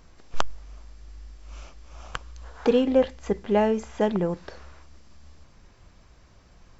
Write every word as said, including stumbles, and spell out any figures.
триллер цепляюсь за лед